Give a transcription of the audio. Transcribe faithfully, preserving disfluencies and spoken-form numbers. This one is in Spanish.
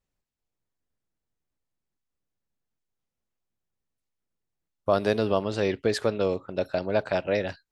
¿Para dónde nos vamos a ir pues cuando, cuando acabemos la carrera?